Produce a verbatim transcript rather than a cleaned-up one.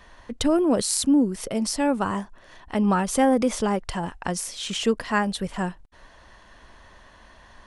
Her tone was smooth and servile, and Marcella disliked her as she shook hands with her.